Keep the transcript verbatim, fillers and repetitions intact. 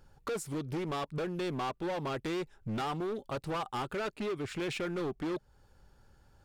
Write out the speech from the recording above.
ચોક્કસ વૃદ્ધિ માપદંડને માપવા માટે નામું અથવા આંકડાકીય વિશ્લેષણનો ઉપયોગ